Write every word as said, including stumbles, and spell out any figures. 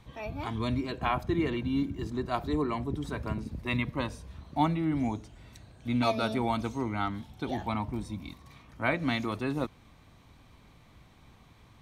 Right here. And when the after the L E D is lit, after you hold on for two seconds, then you press on the remote the knob that you want to program to yeah. open or close the gate. Right? My daughter is helping.